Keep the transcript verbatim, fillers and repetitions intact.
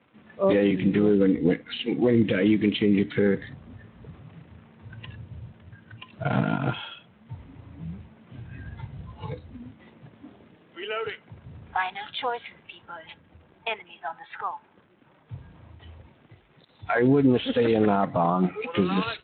Oh. Yeah, you can do it when, when when you die. You can change your perk. Uh, Reloading. Final choices, people. Enemies on the scope. I wouldn't stay in that bomb because